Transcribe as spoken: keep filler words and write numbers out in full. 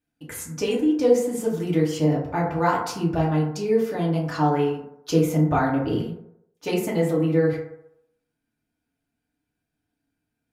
Daily Doses of Leadership are brought to you by my dear friend and colleague, Jason Barnaby. Jason is a leader